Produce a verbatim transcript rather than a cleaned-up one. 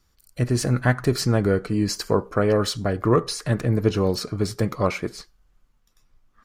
It is an active synagogue used for prayers by groups and individuals visiting Auschwitz.